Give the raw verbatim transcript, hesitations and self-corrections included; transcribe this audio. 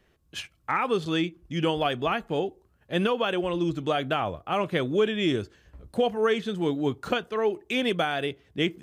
Obviously, you don't like black folk, and nobody want to lose the black dollar. I don't care what it is. Corporations will, will cutthroat anybody. They